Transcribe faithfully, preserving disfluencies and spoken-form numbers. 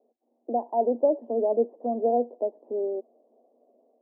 Bah, à l'époque, je regardais plutôt en direct parce que